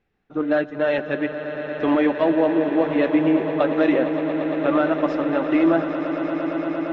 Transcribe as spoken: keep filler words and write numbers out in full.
لا جناية به ثم يقوم وهي به قد برئت فما نقص من القيمة